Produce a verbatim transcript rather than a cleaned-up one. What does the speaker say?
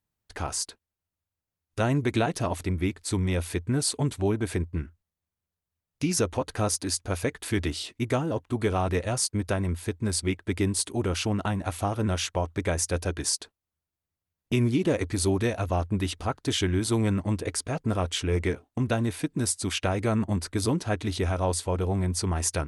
Podcast. Dein Begleiter auf dem Weg zu mehr Fitness und Wohlbefinden. Dieser Podcast ist perfekt für dich, egal ob du gerade erst mit deinem Fitnessweg beginnst oder schon ein erfahrener Sportbegeisterter bist. In jeder Episode erwarten dich praktische Lösungen und Expertenratschläge, um deine Fitness zu steigern und gesundheitliche Herausforderungen zu meistern.